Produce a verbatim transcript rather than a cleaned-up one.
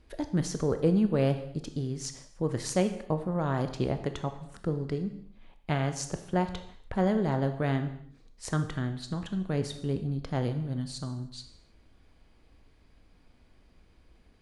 admissible anywhere it is for the sake of variety at the top of the building, as the flat parallelogram, sometimes not ungracefully in Italian Renaissance.